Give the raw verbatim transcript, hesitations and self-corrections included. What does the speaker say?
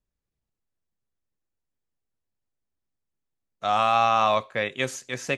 Ah, ok. Esse, esse é